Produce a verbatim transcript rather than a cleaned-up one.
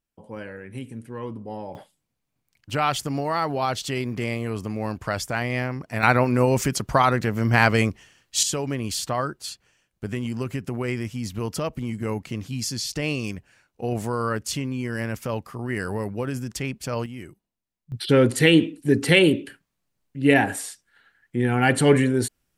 player, and he can throw the ball. Josh, the more I watch Jayden Daniels, the more impressed I am. And I don't know if it's a product of him having so many starts, but then you look at the way that he's built up and you go, can he sustain over a ten-year N F L career? Or what does the tape tell you? So tape, the tape, yes. You know, and I told you this